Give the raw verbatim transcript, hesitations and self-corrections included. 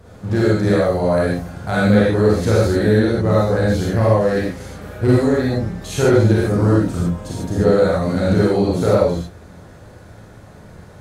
Do it D I Y and make real successful. You look around at Enzo Shikari, who really chose a different route to, to, to go down and do it all themselves.